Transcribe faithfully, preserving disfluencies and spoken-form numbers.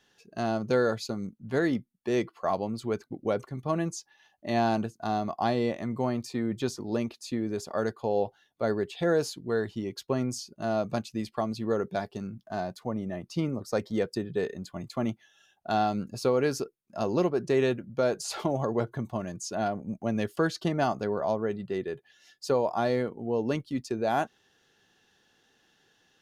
Uh, there are some very big problems with web components. And um, I am going to just link to this article by Rich Harris, where he explains uh, a bunch of these problems. He wrote it back in uh, twenty nineteen. Looks like he updated it in twenty twenty. Um, so it is a little bit dated, but so are web components. Uh, when they first came out, they were already dated. So I will link you to that.